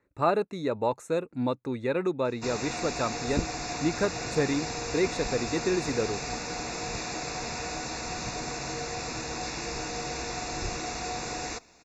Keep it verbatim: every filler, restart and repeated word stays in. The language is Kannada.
ಭಾರತೀಯ ಬಾಕ್ಸರ್ ಮತ್ತು ಎರಡು ಬಾರಿಯ ವಿಶ್ವ ಚಾಂಪಿಯನ್ ನಿಖತ್ ಝರೀನ್ ಪ್ರೇಕ್ಷಕರಿಗೆ ತಿಳಿಸಿದರು.